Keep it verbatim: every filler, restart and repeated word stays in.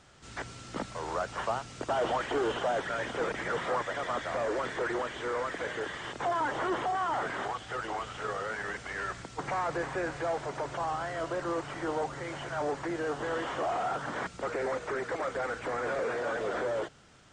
Roger, five. five one two is five nine seven uniform, come up uh, one thirty-one zero on Victor. Four, two four! one thirty-one zero, ready, read me here. Papa, this is Delta Papa. I am en route to your location. I will be there very soon. Okay, one three, come on down and join us.